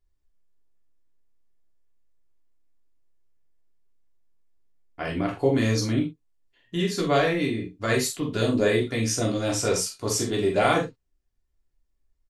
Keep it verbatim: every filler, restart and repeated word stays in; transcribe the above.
Aí marcou mesmo, hein? E isso vai vai estudando aí, pensando nessas possibilidades.